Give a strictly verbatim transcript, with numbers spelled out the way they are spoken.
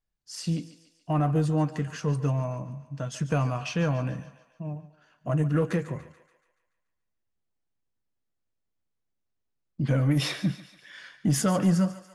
Si on a besoin de quelque chose dans d'un supermarché, on est, on, on est bloqué, quoi. Ben oui, ils sont, ils ont,